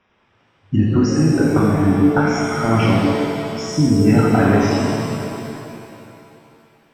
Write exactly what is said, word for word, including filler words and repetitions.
Il possède un but astringent similaire à l'acide.